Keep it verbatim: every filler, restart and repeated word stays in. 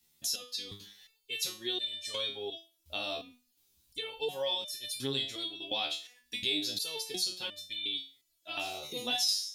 myself to. It's a really enjoyable, um, you know, overall, it's it's really enjoyable to watch. The games themselves can sometimes be uh, less